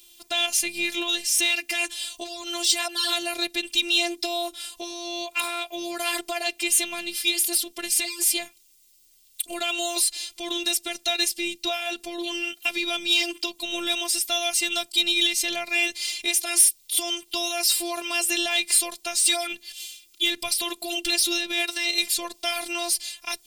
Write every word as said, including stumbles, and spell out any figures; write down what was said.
A seguirlo de cerca, o nos llama al arrepentimiento, o a orar para que se manifieste su presencia. Oramos por un despertar espiritual, por un avivamiento, como lo hemos estado haciendo aquí en Iglesia La Red. Estas son todas formas de la exhortación, y el pastor cumple su deber de exhortarnos a